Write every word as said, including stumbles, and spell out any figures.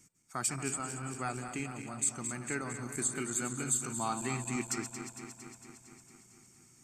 Fashion designer Valentino once commented on her physical resemblance to Marlene Dietrich.